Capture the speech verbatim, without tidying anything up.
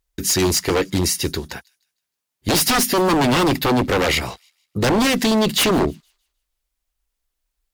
медицинского института. Естественно, меня никто не провожал. Да мне это и ни к чему.